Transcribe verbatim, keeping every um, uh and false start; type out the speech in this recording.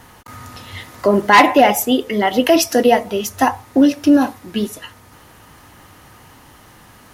Comparte así la rica historia de esta última villa.